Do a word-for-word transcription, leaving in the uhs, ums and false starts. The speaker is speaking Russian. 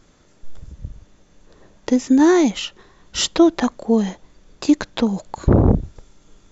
ты знаешь что такое тик ток